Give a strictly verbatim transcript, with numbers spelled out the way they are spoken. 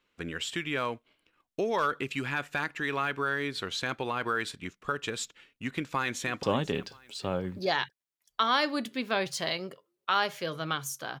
in your studio. Or if you have factory libraries or sample libraries that you've purchased, you can find samples. So I did. So yeah, I would be voting. I feel the master.